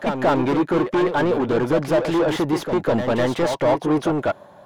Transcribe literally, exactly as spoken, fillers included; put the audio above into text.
कामगिरी करपी आनी उदरगत जातली अशें दिसपी कंपन्यांचे स्टॉक वेंचून काड।